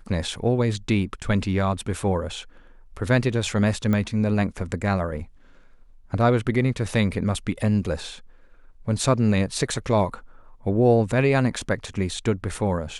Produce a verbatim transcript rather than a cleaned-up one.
darkness, always deep twenty yards before us, prevented us from estimating the length of the gallery, and I was beginning to think it must be endless, when suddenly at six o'clock a wall very unexpectedly stood before us.